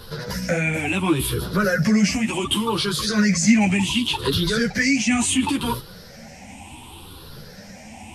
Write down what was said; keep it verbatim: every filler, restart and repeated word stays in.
Euh, là, bon, effet. Voilà, le Polochon est de retour. Je suis en exil en Belgique. Ce pays que j'ai insulté pour...